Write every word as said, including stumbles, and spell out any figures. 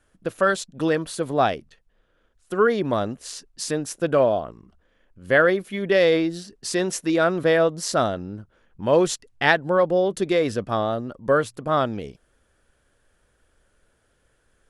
the first glimpse of light. Three months since the dawn. Very few days since the unveiled sun, most admirable to gaze upon, burst upon me.